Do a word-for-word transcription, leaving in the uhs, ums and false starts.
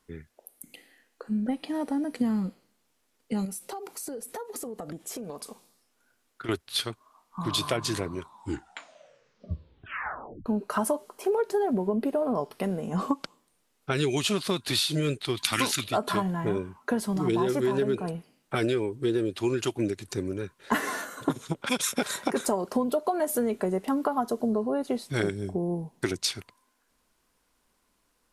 예. 근데 캐나다는 그냥 그냥 스타벅스 스타벅스보다 미친 거죠. 그렇죠. 굳이 따지자면. 음. 그럼 가서 팀홀튼을 먹을 필요는 없겠네요. 아니 오셔서 드시면 또 다를 수도 아, 있죠. 달라요? 네. 그래서 나 왜냐, 맛이 왜냐면 다른가. 아니요. 왜냐면 돈을 조금 냈기 때문에. 그쵸. 돈 조금 냈으니까 이제 평가가 조금 더 후해질 수도 네, 있고. 그렇죠.